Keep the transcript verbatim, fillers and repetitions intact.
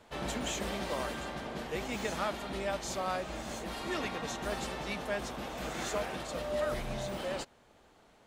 Two shooting guards. They can get hot from the outside. It's really going to stretch the defense and result in some very easy baskets.